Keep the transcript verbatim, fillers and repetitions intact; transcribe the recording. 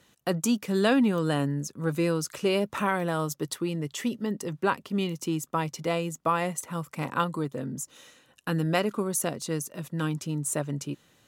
A decolonial lens reveals clear parallels between the treatment of black communities by today's biased healthcare algorithms and the medical researchers of nineteen seventy.